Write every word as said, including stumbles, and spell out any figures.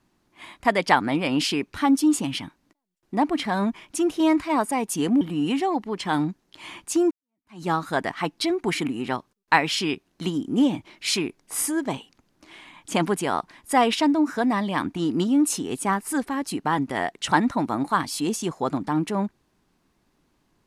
他的掌门人是潘军先生。难不成今天他要在节目驴肉不成？今天他吆喝的还真不是驴肉，而是理念，是思维。前不久，在山东、河南两地民营企业家自发举办的传统文化学习活动当中，